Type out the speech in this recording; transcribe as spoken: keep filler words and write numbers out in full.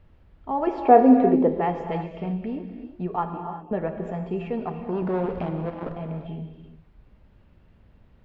Always striving to be the best that you can be, you are the ultimate representation of vigor and moral energy.